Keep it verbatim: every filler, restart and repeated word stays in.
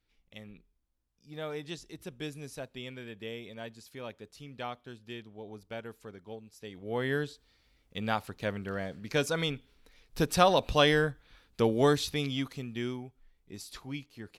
And, you know, it just it's a business at the end of the day. And I just feel like the team doctors did what was better for the Golden State Warriors and not for Kevin Durant. Because, I mean, to tell a player the worst thing you can do is tweak your